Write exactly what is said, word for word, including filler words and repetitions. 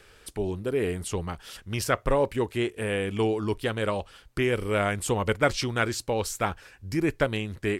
rispondere, insomma mi sa proprio che eh, lo, lo chiamerò per, uh, insomma, per darci una risposta direttamente